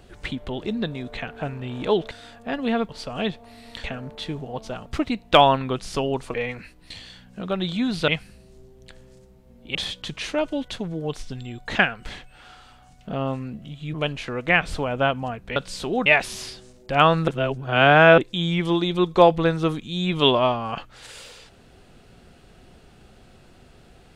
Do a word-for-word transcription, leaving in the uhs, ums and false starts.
people in the new camp and the old camp. And we have a side camp towards our pretty darn good sword for being. I'm going to use it to travel towards the new camp. Um, you venture a guess where that might be. That sword? Yes! Down there where the evil, evil goblins of evil are.